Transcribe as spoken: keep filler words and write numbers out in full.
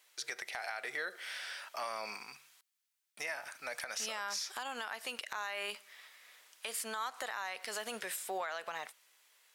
Just get the cat out of here. Um, yeah, and that kind of sucks. Yeah, I don't know. I think I, it's not that I, because I think before, like when I had